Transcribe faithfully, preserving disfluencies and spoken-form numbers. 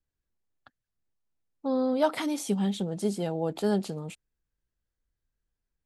嗯，要看你喜欢什么季节，我真的只能说。